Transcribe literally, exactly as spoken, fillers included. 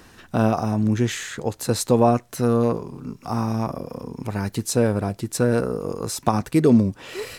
a můžeš odcestovat a vrátit se, vrátit se zpátky domů.